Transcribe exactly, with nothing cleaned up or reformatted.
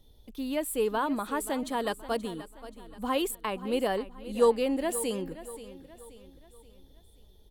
शासकीय सेवा महासंचालकपदी vice admiral Yogendra Singh